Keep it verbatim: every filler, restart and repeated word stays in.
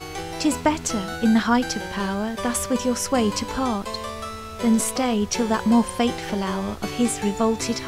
'Tis better, in the height of power, thus with your sway to part, than stay till that more fateful hour of his revolted